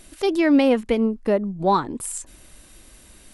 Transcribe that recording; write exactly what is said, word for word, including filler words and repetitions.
Figure may have been good once.